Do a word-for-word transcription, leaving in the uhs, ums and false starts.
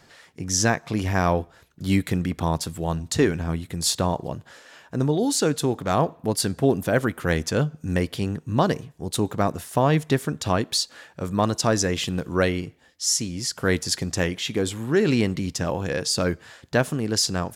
exactly how you can be part of one too and how you can start one. And then we'll also talk about what's important for every creator, making money. We'll talk about the five different types of monetization that Ray sees creators can take. She goes really in detail here, so definitely listen out